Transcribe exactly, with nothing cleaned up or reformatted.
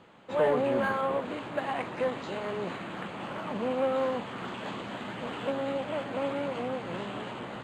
When I'll be back again.